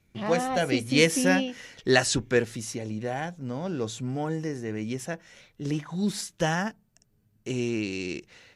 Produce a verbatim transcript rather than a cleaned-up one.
supuesta ah, sí, belleza, sí, sí. la superficialidad, ¿no? Los moldes de belleza. Le gusta eh,